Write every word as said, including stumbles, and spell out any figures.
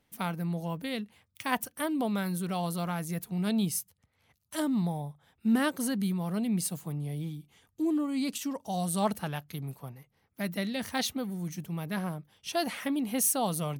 فرد مقابل قطعاً با منظور آزار و اذیت اونا نیست، اما مغز بیماران میزوفرنیایی اون رو یک جور آزار تلقی میکنه و دلیل خشم به وجود اومده هم شاید همین حس آزار